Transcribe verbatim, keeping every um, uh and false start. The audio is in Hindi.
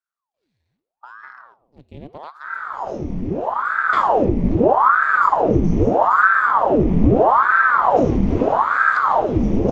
अकेले तो